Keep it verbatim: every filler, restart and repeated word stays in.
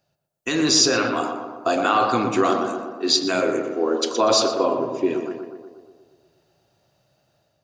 In the Cinema by Malcolm Drummond is noted for its claustrophobic feeling.